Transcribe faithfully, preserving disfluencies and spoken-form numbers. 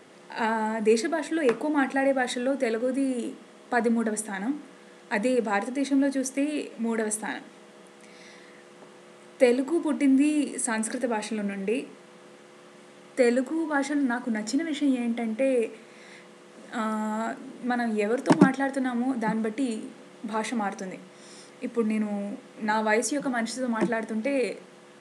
దేశ భాషలో ఎక్కువ మాట్లాడే భాషల్లో తెలుగుది పదమూడవ స్థానం. అదే భారతదేశంలో చూస్తే మూడవ స్థానం. తెలుగు పుట్టింది సంస్కృత భాషలో నుండి. తెలుగు భాషలో నాకు నచ్చిన విషయం ఏంటంటే మనం ఎవరితో మాట్లాడుతున్నామో దాన్ని బట్టి భాష మారుతుంది. ఇప్పుడు నేను నా వయసు యొక్క మనిషితో మాట్లాడుతుంటే